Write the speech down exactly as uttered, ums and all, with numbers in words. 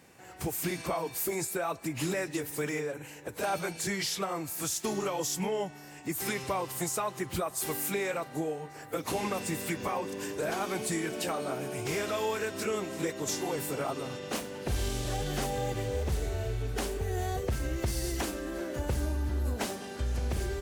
På Fliphout finns det alltid glädje för er. Ett äventyrsland för stora och små. I Fliphout finns alltid plats för fler att gå. Välkomna till Fliphout, där äventyret kallar. Hela året runt, lek och skoj för alla.